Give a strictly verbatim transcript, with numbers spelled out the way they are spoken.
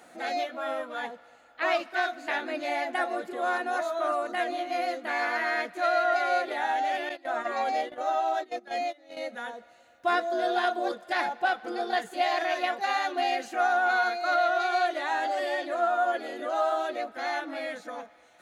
Да не бывать. Ай, как же мне да бутёнушку, да не видать, ой-ля-ля-ля-ля-ля, да не видать. Поплыла будка, поплыла серая в камышок, ой-ля-ля-ля-ля-ля, в камышок.